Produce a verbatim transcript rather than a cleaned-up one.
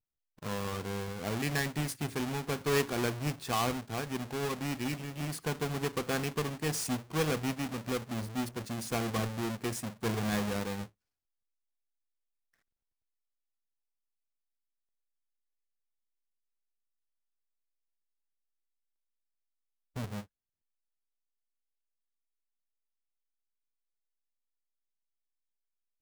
और early nineties की फिल्मों का तो एक अलग ही चार्म था, जिनको अभी री रिलीज का तो मुझे पता नहीं, पर उनके सीक्वल अभी भी मतलब बीस बीस पच्चीस साल बाद भी उनके सीक्वल बनाए जा रहे हैं। हम्म,